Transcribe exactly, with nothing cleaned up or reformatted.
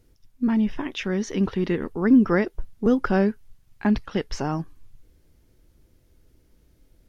Manufacturers included Ring Grip, Wilko, and Clipsal.